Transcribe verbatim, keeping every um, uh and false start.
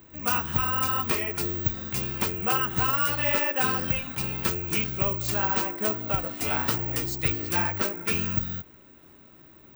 Muhammad, Muhammad Ali, he floats like a butterfly, stings like a